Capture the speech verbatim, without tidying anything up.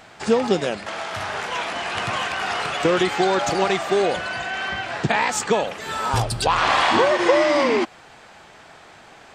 Dildenen. thirty-four twenty-four. Paschal. Wow. Wow.